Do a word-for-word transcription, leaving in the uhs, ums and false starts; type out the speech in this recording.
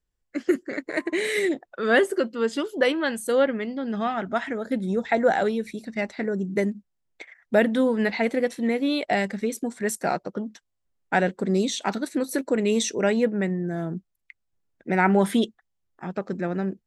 بس كنت بشوف دايما صور منه ان هو على البحر واخد فيو حلو قوي وفيه كافيهات حلوة جدا. برضو من الحاجات اللي جت في دماغي آه، كافيه اسمه فريسكا اعتقد، على الكورنيش، اعتقد في نص الكورنيش قريب من آه، من عم وفيق، اعتقد لو انا